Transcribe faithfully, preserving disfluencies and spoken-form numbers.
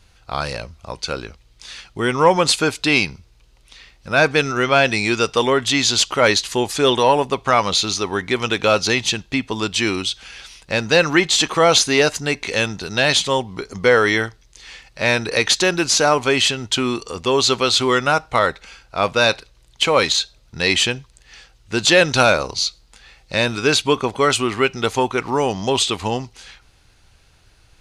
I am, I'll tell you. We're in Romans fifteen, and I've been reminding you that the Lord Jesus Christ fulfilled all of the promises that were given to God's ancient people, the Jews, and then reached across the ethnic and national barrier and extended salvation to those of us who are not part of that choice nation, the Gentiles. And this book, of course, was written to folk at Rome, most of whom